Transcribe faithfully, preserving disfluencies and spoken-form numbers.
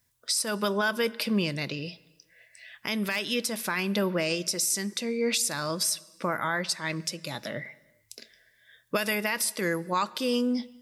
So, beloved community, I invite you to find a way to center yourselves for our time together. Whether that's through walking,